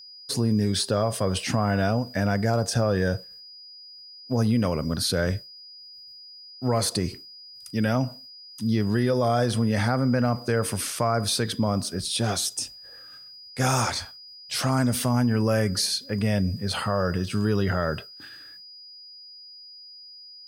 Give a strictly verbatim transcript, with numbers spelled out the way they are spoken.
new stuff I was trying out, and I got to tell you, well, you know what I'm going to say. Rusty, you know, you realize when you haven't been up there for five, six months, it's just, God, trying to find your legs again is hard. It's really hard.